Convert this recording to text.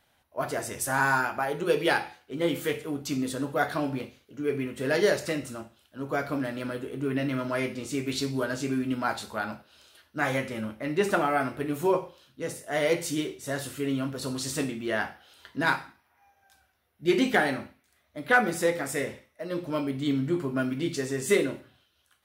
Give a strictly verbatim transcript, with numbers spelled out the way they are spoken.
What I say, sir, but I do a beer, and effect old team, so no account be, it do a bit to a larger extent, no, and no come and name do an name of my head and say Bishop and I say we match crown. Now yet, and this time around, penny four, yes, I had tea, says feeling young person was send me beer. Now, the decano, and come and say, can say, and then come and be deemed dupe of my teachers and say no.